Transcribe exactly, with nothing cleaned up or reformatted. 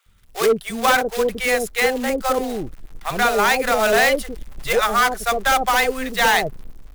ओइ QR code के scan नहीं करू। हमरा लागि रहल अछि जे अहाँक सबटा पाइ उड़ि जायत।